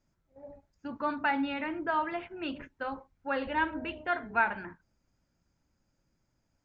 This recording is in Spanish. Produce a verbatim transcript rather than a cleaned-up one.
Su compañero en dobles mixtos fue el gran Víctor Varna.